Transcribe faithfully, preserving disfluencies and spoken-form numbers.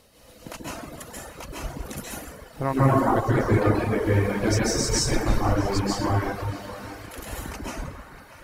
I don't know if I could I guess it's the same as my